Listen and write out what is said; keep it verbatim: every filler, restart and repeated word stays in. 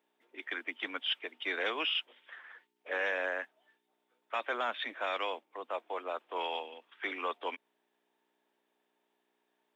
η κριτική με τους Κερκυραίους. Ε, θα ήθελα να συγχαρώ πρώτα απ' όλα το φίλο το